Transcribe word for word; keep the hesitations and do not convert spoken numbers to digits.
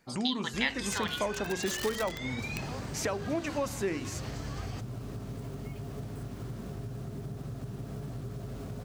Duros, íntegros, sem falte a vocês coisa alguma. Se algum de vocês